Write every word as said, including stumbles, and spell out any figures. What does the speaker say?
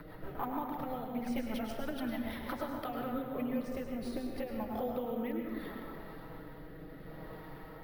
Алматы қалалық белсенді жастары және Қазақ ұлттық аграрлық университетінің студенттерінің қолдауымен